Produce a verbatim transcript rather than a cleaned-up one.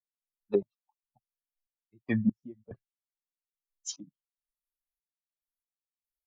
de, en diciembre. Sí.